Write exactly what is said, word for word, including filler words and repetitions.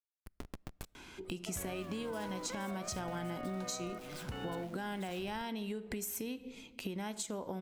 ikisaidiwa na chama cha wananchi wa Uganda yani U P C kinacho